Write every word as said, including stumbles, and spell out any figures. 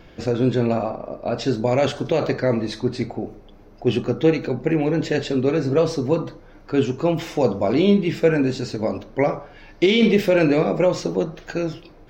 Să ajungem la acest baraj, cu toate că am discuții cu, cu jucătorii, că în primul rând ceea ce îmi doresc, vreau să văd că jucăm fotbal, indiferent de ce se va întâmpla, indiferent de ăla, vreau să văd că